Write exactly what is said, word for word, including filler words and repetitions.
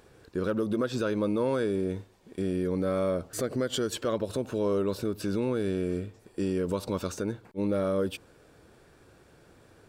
Les vrais blocs de match, ils arrivent maintenant et, et on a cinq matchs super importants pour lancer notre saison et, et voir ce qu'on va faire cette année. On a